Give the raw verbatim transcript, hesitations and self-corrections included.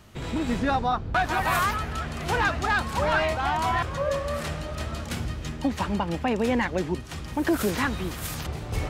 มึงสิเชื่อบ่เชื่อบ่กูดังกูดังกูดังกูฟังบังไฟพญานาคไว้พุ่นมันคือขืนทางพี่